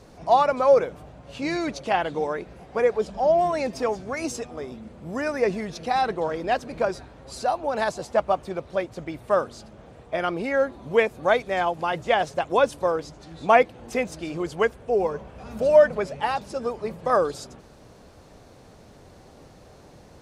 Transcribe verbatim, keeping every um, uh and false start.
Automotive, huge category, but it was only until recently really a huge category, and that's because someone has to step up to the plate to be first. And I'm here with, right now, my guest that was first, Mike Tinsky, who is with Ford. Ford was absolutely first